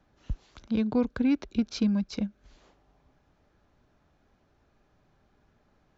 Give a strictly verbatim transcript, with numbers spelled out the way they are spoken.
егор крид и тимати